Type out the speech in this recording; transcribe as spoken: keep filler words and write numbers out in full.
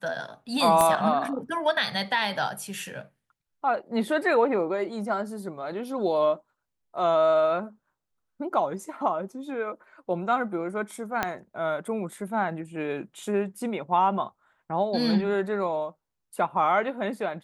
的印象，都是哦都是我奶奶带的。其实，啊，你说这个我有个印象是什么？就是我，呃，很搞笑，就是我们当时比如说吃饭，呃，中午吃饭就是吃鸡米花嘛，然后我们就嗯，是这种小孩儿就很喜欢